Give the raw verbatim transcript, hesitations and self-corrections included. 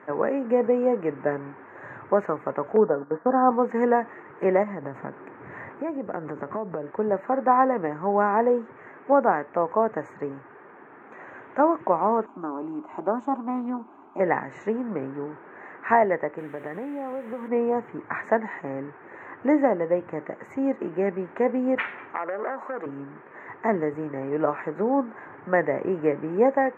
وإيجابية جدا، وسوف تقودك بسرعة مذهلة إلى هدفك. يجب أن تتقبل كل فرد على ما هو عليه. وضع الطاقة تسري. توقعات مواليد أحد عشر مايو إلى عشرين مايو. حالتك البدنية والذهنية في أحسن حال، لذا لديك تأثير إيجابي كبير على الآخرين الذين يلاحظون مدى إيجابيتك